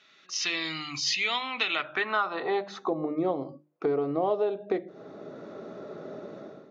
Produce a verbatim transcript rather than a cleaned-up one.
exención de la pena de excomunión, pero no del pecado.